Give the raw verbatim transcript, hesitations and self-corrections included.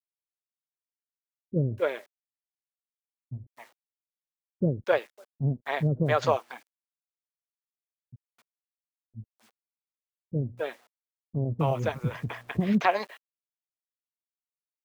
对对，嗯，对，对，嗯，哎，没有错，没有错，哎，对，对，哦，是哦，这样子，可能可能